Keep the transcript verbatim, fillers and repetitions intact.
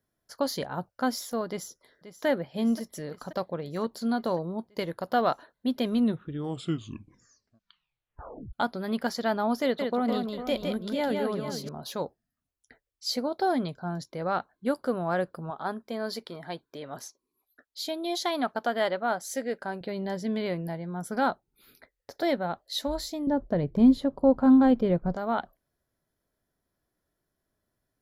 少し悪化しそうです。例えば片頭痛、肩こり、腰痛などを持っている方は見て見ぬふりをせず、あと何かしら治せるところに行って向き合うようにしましょう。仕事運に関しては良くも悪くも安定の時期に入っています。新入社員の方であればすぐ環境に馴染めるようになりますが、例えば昇進だったり転職を考えている方は